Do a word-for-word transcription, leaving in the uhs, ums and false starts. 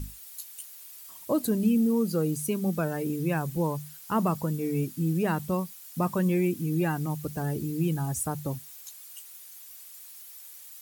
Otu n'ime ụzọ ise mụbara iri abụọ agbakọnyere iri atọ gbakọnyere iri anọ pụtara iri na asatọ.